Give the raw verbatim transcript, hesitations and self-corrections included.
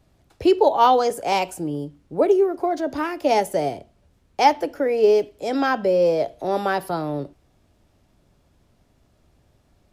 People always ask me, where do you record your podcast at? At the crib, in my bed, on my phone.